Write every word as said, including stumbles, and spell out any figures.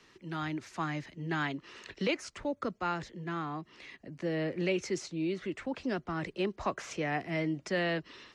nine five nine. Let's talk about now the latest news. We're talking about Mpox here, and uh,